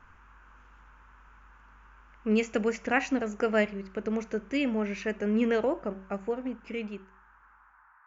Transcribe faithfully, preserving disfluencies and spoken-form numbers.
Мне с тобой страшно разговаривать, потому что ты можешь это ненароком оформить кредит.